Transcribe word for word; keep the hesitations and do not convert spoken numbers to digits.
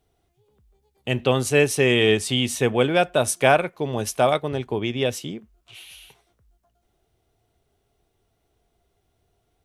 Entonces, eh, si se vuelve a atascar como estaba con el COVID y así, pues